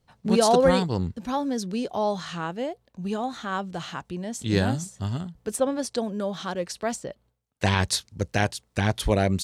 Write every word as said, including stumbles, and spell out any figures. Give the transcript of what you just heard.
We What's already, the problem? The problem is we all have it. We all have the happiness yeah, in us, uh-huh. but some of us don't know how to express it. That's, but that's, that's what I'm,